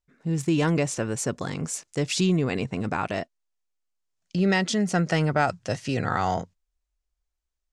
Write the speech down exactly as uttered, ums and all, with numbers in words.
who's the youngest of the siblings, if she knew anything about it. You mentioned something about the funeral.